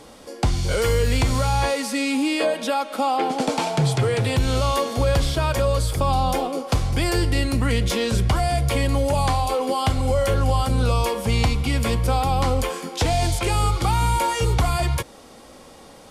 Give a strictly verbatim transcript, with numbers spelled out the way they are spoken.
Early rising, hear Jah call, spreading love where shadows fall, building bridges, breaking wall. One world, one love, He give it all.